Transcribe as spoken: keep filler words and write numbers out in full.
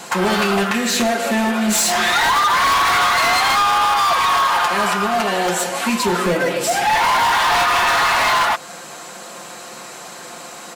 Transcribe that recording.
for working on new short films, as well as feature films.